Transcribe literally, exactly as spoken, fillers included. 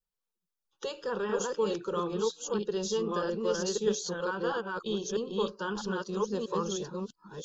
Té carreus policroms i presenta decoració estucada i importants motius de forja.